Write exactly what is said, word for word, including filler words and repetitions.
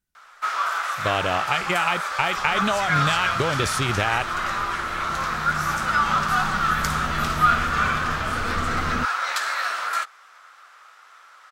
But, uh, I, yeah, I, I, I know I'm not going to see that.